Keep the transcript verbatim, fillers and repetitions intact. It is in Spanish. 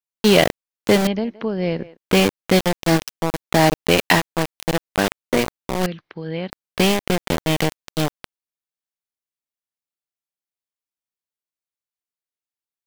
tener el poder de teletransportarte a cualquier parte o el poder de detener el tiempo?